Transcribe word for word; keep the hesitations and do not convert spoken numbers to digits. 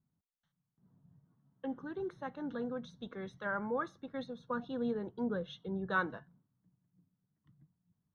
Including second language speakers, there are more speakers of Swahili than English in Uganda.